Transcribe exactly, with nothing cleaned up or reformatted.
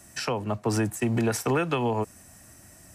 Йшов на позиції біля Селидового.